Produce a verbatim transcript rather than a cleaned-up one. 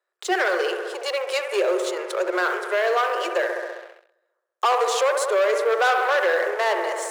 Generally, he didn't give the oceans or the mountains very long either. All the short stories were about murder and madness.